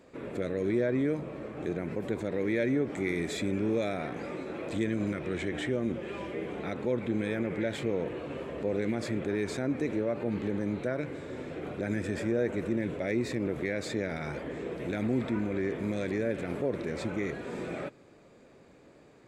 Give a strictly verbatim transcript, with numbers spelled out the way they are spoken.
Ferroviario, el transporte ferroviario que sin duda tiene una proyección a corto y mediano plazo por demás interesante, que va a complementar las necesidades que tiene el país en lo que hace a la multimodalidad de transporte. Así que